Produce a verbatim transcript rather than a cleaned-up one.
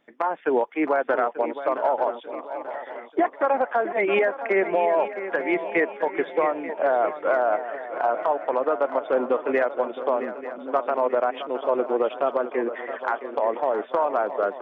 بحث واقعی باید در افغانستان آغاز شد. یک طرف قضیه ای است که ما طبیعی که پاکستان فوق‌العاده در مسائل داخلی افغانستان نه تنها در هشت نه سال گذشته بلکه از سالهای سال از